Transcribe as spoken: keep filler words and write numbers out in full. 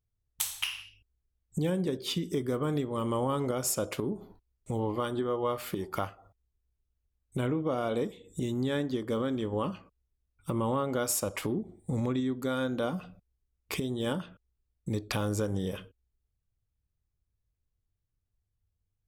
Nnyanja ki egabanibwa amawanga asatu mu buvanjuba bwa Afrika? Nalubaale ye nnyanja egabanibwa amawanga asatu omuli Uganda, Kenya ne Tanzania.